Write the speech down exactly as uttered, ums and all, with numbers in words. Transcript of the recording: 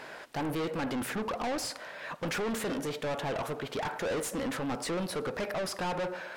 Dann wählt man den Flug aus und schon finden sich dort halt auch wirklich die aktuellsten Informationen zur Gepäckausgabe